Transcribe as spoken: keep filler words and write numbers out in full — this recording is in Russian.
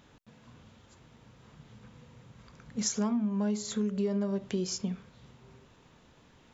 ислам майсульгенова песни